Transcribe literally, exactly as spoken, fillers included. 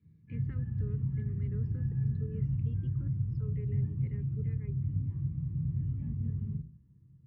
Es autor de numerosos estudios críticos sobre la literatura gallega.